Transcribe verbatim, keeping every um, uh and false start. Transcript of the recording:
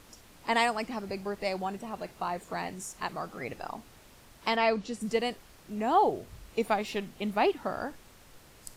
And I don't like to have a big birthday. I wanted to have like five friends at Margaritaville. And I just didn't know if I should invite her.